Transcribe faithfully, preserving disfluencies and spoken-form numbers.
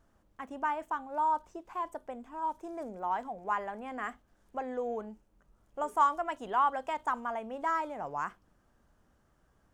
อธิบายให้ฟังรอบที่แทบจะเป็นรอบที่หนึ่งร้อยของวันแล้วเนี่ยนะบอลลูนเราซ้อมกันมากี่รอบแล้วแกจำอะไรไม่ได้เลยเหรอวะ